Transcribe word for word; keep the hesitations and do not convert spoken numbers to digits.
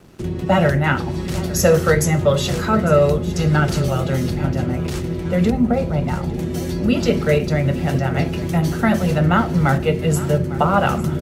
better now. So for example, Chicago did not do well during the pandemic. They're doing great right now. We did great during the pandemic, and currently the mountain market is the bottom